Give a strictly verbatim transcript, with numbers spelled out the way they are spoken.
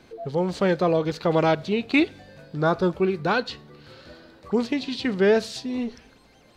Vamos enfrentar logo esse camaradinho aqui, na tranquilidade. Como se a gente tivesse